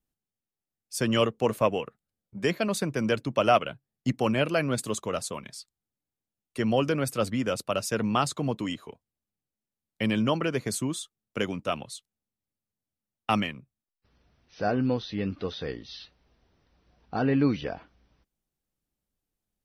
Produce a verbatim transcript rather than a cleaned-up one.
Señor, por favor, déjanos entender tu palabra y ponerla en nuestros corazones. Que molde nuestras vidas para ser más como tu Hijo. En el nombre de Jesús, preguntamos. Amén. Salmo ciento seis. Aleluya.